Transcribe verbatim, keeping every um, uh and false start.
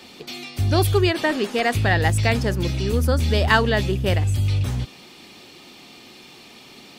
Dos cubiertas ligeras para las canchas multiusos de aulas ligeras.